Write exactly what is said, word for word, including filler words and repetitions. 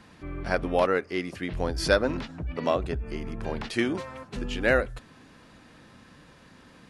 I have the water at eighty-three point seven, the mug at eighty point two, the generic